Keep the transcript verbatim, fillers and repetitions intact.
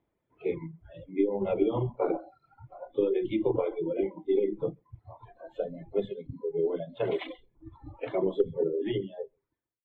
que envió un avión para, para todo el equipo para que volemos directo. O sea, no es el equipo que vuela en Charlie. Dejamos el vuelo de línea.